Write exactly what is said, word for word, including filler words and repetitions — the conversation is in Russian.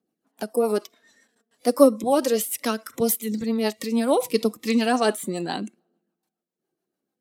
такой вот, такой бодрость, как после, например, тренировки, только тренироваться не надо.